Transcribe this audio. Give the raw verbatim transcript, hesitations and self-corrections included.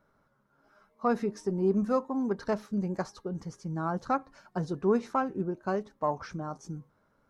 Häufigste Nebenwirkungen betreffen den Gastrointestinaltrakt, also Durchfall, Übelkeit, Bauchschmerzen.